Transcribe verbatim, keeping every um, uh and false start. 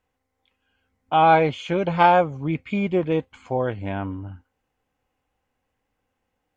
I should have repeated it for him.